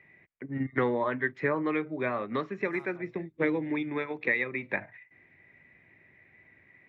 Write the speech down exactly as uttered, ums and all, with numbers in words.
No, Undertale no lo he jugado. No sé si ahorita has visto un juego muy nuevo que hay ahorita.